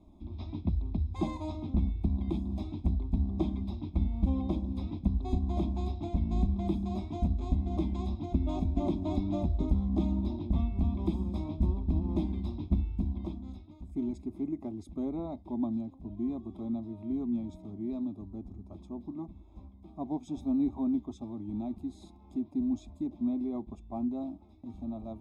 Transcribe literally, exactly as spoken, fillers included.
Φίλες και φίλοι, καλησπέρα. Ακόμα μια εκπομπή από το Ένα Βιβλίο, μια ιστορία με τον Πέτρο Τατσόπουλο. Απόψε στον ήχο ο Νίκος Αβοργινάκης και τη μουσική επιμέλεια, όπως πάντα, έχει αναλάβει